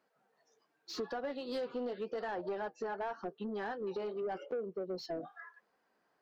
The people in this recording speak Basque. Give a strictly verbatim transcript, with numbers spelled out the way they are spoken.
Zutabegileekin egitera ailegatzea da, jakina, nire egiazko interesa.